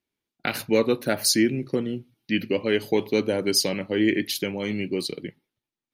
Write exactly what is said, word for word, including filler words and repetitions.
اخبار را تفسیر می‌کنیم، دیدگاه‌های خود را در رسانه‌های اجتماعی می‌گذاریم